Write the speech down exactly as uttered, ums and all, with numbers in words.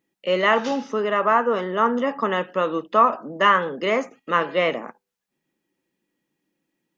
El álbum fue grabado en Londres con el productor Dan "Grease" McGrath.